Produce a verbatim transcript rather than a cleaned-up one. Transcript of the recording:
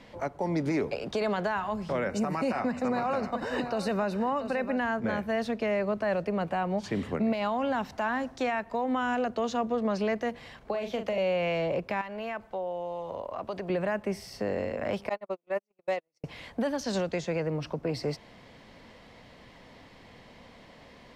Ακόμη δύο. Ε, κύριε Μαντά, όχι. Ωραία, σταματά. Με, με όλο το, το σεβασμό το πρέπει σεβα... να, ναι. να θέσω και εγώ τα ερωτήματά μου. Σύμφωνη. Με όλα αυτά και ακόμα άλλα τόσα, όπως μας λέτε, που έχετε κάνει από, από την πλευρά της, έχει κάνει από την πλευρά της κυβέρνησης. Δεν θα σας ρωτήσω για δημοσκοπήσεις.